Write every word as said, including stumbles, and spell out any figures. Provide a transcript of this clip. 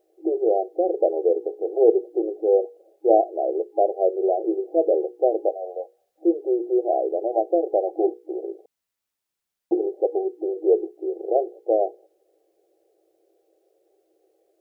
tiheään kartanoverkoston muodostumiseen, ja näille parhaimmillaan yli sadalle kartanolle syntyikin aivan oma kartanokulttuuri. Kulmissa puhuttiin tietysti ranskaa,